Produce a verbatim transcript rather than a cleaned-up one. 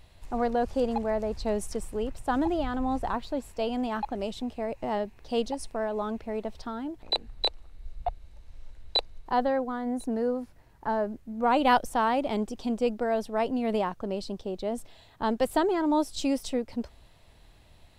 and we're locating where they chose to sleep. Some of the animals actually stay in the acclimation uh, cages for a long period of time. Other ones move uh, right outside and can dig burrows right near the acclimation cages. Um, but some animals choose to completely